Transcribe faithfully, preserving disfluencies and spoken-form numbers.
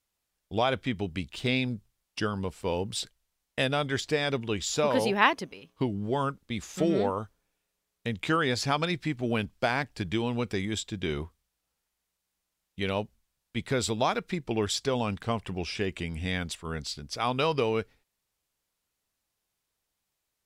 A lot of people became germaphobes, and understandably so. Because you had to be. Who weren't before. Mm-hmm. And curious, how many people went back to doing what they used to do? You know, because a lot of people are still uncomfortable shaking hands, for instance. I'll know, though,